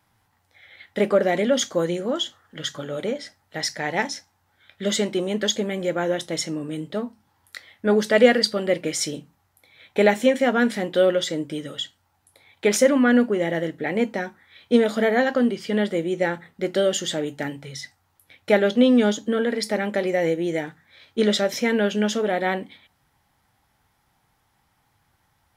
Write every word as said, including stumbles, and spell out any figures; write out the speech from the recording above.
Recordaré los códigos, los colores, las caras, los sentimientos que me han llevado hasta ese momento. Me gustaría responder que sí, que la ciencia avanza en todos los sentidos, que el ser humano cuidará del planeta y mejorará las condiciones de vida de todos sus habitantes, que a los niños no les restarán calidad de vida y los ancianos no sobrarán